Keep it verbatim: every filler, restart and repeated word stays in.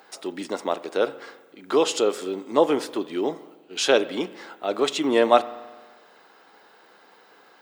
Tu Business Marketer. Goszczę w nowym studiu Sherby, a gości mnie Mark